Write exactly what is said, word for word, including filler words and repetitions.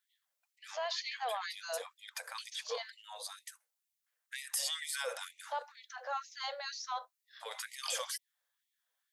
Mesela şey de vardı. Portakal içip aldın o zaten. Hayat için güzeldi. Sen portakal sevmiyorsan. Portakal çok